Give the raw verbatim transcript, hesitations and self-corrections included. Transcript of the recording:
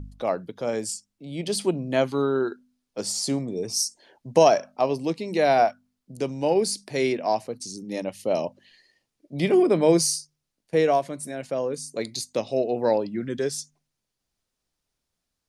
guard because you just would never assume this. But I was looking at the most paid offenses in the N F L. Do you know who the most paid offense in the N F L is? Like, just the whole overall unit is?